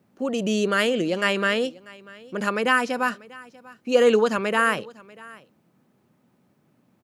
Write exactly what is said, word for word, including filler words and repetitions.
พูดดีๆไหมหรือยังไงไหมมันทำไม่ได้ใช่ปะพี่จะได้รู้ว่าทำไม่ได้